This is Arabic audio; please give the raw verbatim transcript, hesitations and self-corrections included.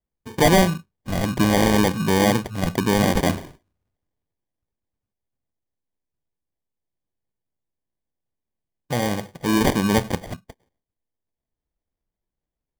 تمام، نقدمها لك بورد، نعتبرها رهن. اه أي رهن مرتب حتى.